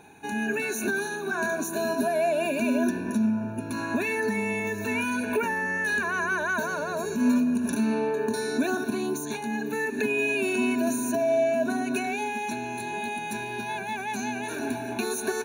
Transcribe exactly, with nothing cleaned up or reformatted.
There is no one's to blame. We live in ground. Will things ever be the same again? It's the